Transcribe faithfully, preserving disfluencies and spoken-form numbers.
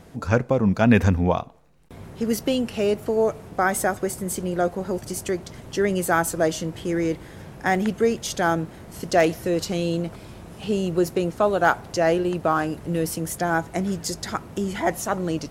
घर पर उनका निधन हुआ। He was being cared for by South Western Sydney Local Health District during his isolation period, and he'd reached um, for day thirteen. He was being followed up daily by nursing staff, and he just he had suddenly